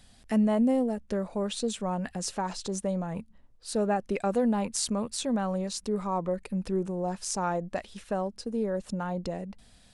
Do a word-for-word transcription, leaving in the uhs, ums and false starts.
And then they let their horses run as fast as they might, so that the other knight smote Sir Melias through hauberk and through the left side, that he fell to the earth nigh dead.